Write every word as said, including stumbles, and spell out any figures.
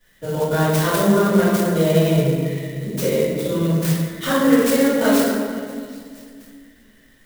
뭔가 자존감 같은 게 이제 좀 하늘을 찌른다